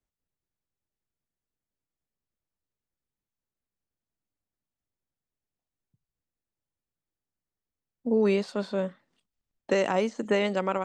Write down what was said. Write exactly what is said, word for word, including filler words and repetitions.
Uy, eso, eso. Te- ahí se te deben llamar